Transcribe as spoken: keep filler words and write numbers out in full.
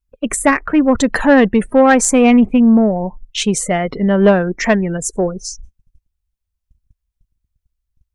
"Exactly what occurred before I say anything more," she said in a low, tremulous voice.